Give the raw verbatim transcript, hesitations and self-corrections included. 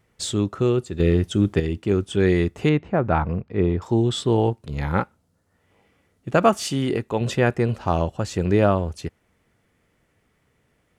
思考一个主题叫做体贴人的好所行。伫台北市的公车顶头发生了一